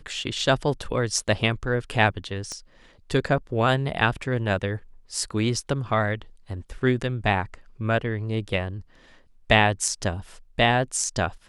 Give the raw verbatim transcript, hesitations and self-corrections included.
She shuffled towards the hamper of cabbages, took up one after another, squeezed them hard, and threw them back, muttering again, "Bad stuff, bad stuff."